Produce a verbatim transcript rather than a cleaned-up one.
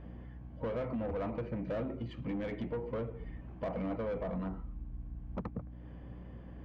Juega como volante central y su primer equipo fue Patronato de Paraná.